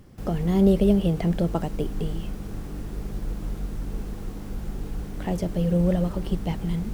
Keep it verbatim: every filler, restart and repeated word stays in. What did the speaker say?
ก่อนหน้านี้ก็ยังเห็นทำตัวปกติดีใครจะไปรู้แล้วว่าเขาคิดแบบนั้น